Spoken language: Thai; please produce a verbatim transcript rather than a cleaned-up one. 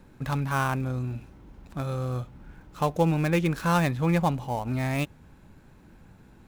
มึงทำทานมึงเออเขากลัวมึงไม่ได้กินข้าวเห็นช่วงนี้ผอมๆไง